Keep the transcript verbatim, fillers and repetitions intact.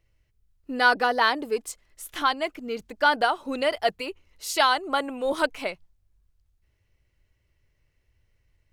ਨਾਗਾਲੈਂਡ ਵਿੱਚ ਸਥਾਨਕ ਨ੍ਰਿਤਕਾਂ ਦਾ ਹੁਨਰ ਅਤੇ ਸ਼ਾਨ ਮਨਮੋਹਕ ਹੈ।